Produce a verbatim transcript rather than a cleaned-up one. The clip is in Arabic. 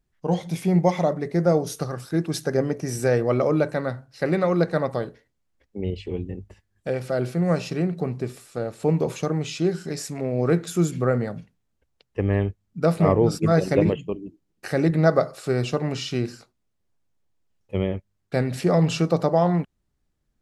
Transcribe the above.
رحت فين بحر قبل كده واسترخيت واستجميت ازاي؟ ولا اقول لك انا، خليني اقول لك انا طيب. ماشي، قول لي انت. آه، في ألفين وعشرين كنت في فندق في شرم الشيخ اسمه ريكسوس بريميوم. تمام. ده في منطقة معروف اسمها جدا، ده خليج، مشهور جدا. خليج نبأ في شرم الشيخ. تمام. كان في أنشطة طبعا،